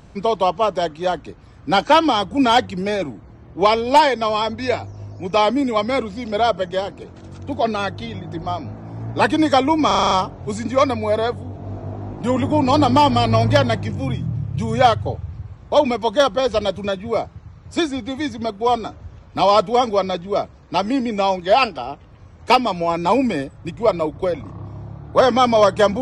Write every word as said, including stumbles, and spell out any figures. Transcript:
mtoto apate haki yake. Na kama hakuna haki Meru, wallahi nawaambia mtaamini wa Meru si Miraa peke yake. Tuko na akili timamu. Lakini Kaluma usijione mwerevu. Ndio ulikuwa unaona mama anaongea na kiburi juu yako. Wewe umepokea pesa na tunajua. Sisi T V zimekuona na watu wangu wanajua. Na mimi naongeanga kama mwanaume nikiwa na ukweli. Wewe mama wa Kiambu